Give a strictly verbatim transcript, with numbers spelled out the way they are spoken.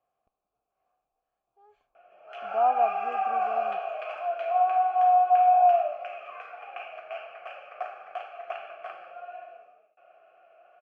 Да, водил грузовик.